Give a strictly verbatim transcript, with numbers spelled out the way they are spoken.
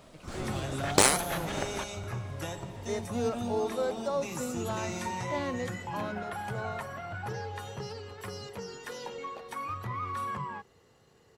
If you're overdosing like Janet on the floor.